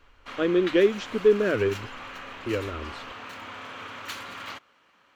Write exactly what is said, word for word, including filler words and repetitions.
"I'm engaged to be married," he announced.